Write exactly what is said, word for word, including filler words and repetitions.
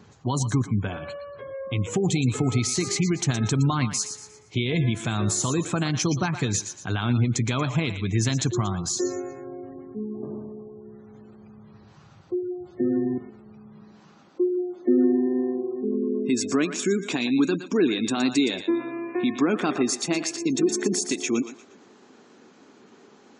was Gutenberg. In fourteen forty-six, he returned to Mainz. Here he found solid financial backers, allowing him to go ahead with his enterprise. His breakthrough came with a brilliant idea. He broke up his text into its constituent